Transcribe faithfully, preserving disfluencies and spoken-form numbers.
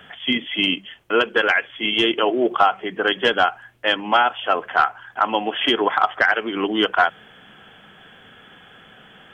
Sisi la dalacsiiyay oo uu qaatay darajada marshalka ama mushir wax afka Carabiga lagu yaqaan